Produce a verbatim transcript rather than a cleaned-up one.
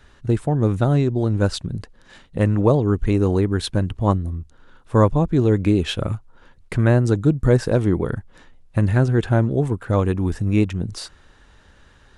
They form a valuable investment, and well repay the labor spent upon them, for a popular geisha commands a good price everywhere, and has her time overcrowded with engagements.